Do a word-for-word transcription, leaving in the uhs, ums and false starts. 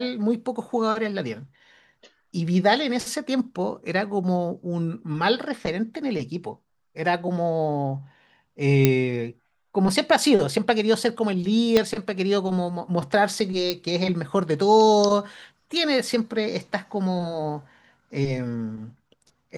muy pocos jugadores la tienen. Y Vidal en ese tiempo era como un mal referente en el equipo. Era como, eh, como siempre ha sido, siempre ha querido ser como el líder, siempre ha querido como mo- mostrarse que, que es el mejor de todos. Tiene siempre estas como, em,